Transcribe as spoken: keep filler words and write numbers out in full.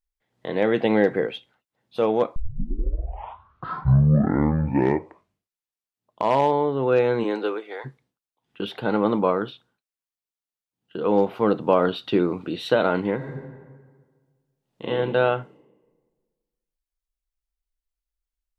and everything reappears. So what ends up all the way on the ends over here, just kind of on the bars. So for the bars to be set on here, and uh,